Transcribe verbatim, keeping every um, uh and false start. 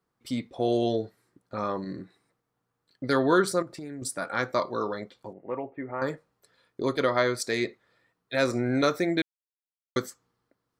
P poll, um, there were some teams that I thought were ranked a little too high. You look at Ohio State, it has nothing to do with